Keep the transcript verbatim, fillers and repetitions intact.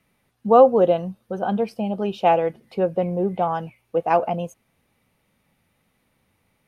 Woewodin was understandably shattered to have been moved on without any